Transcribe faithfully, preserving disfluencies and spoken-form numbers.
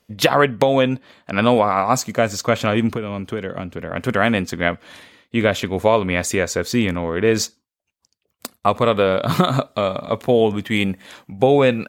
Jared Bowen. And I know I'll ask you guys this question. I'll even put it on Twitter, on Twitter, on Twitter and Instagram. You guys should go follow me, S T S F C. You know where it is. I'll put out a, a, a poll between Bowen